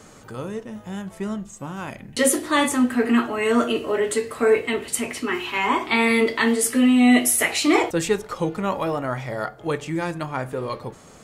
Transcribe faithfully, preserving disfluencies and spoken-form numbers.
good and I'm feeling fine. Just applied some coconut oil in order to coat and protect my hair, and I'm just going to section it. So she has coconut oil in her hair, which you guys know how I feel about coconut.